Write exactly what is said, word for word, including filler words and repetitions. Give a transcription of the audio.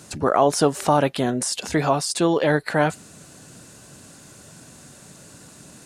were also fought against through hostile aircraft